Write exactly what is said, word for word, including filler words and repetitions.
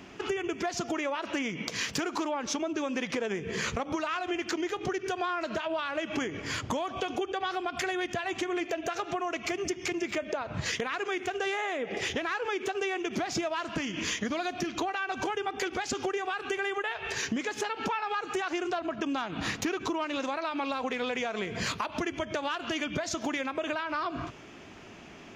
என்று பேசக்கூடிய வார்த்தையை திருக்குர்ஆன் சுமந்து வந்திருக்கிறது. ரப்புல் ஆலமீனுக்கு மிக பிடித்தமான தாவா அழைப்பு. கோட்ட கூட்டமாக மக்களை வைத்து அழைக்கவில்லை, தன் தகப்பனோடு கெஞ்சி கெஞ்சி கேட்டார், என் அருமை தந்தையே, என் அருமை தந்தை என்று பேசிய வார்த்தை இந்த உலகத்தில் கோடான கோடி மக்கள் பேசக்கூடிய வார்த்தைகளை விட மிக சிறப்பான வார்த்தையாக இருந்தால் மட்டும்தான் திருக்குர்ஆனில் அது வரலாம். அல்லாஹ்வுடைய நல்லடியார்களே, அப்படிப்பட்ட வார்த்தைகள் பேசக்கூடிய நபர்களா நாம்?